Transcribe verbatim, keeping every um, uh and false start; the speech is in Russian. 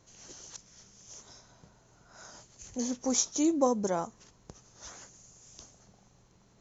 запусти бобра